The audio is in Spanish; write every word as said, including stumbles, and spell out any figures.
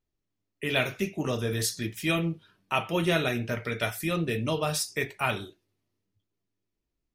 El artículo de descripción apoya la interpretación de Novas et al.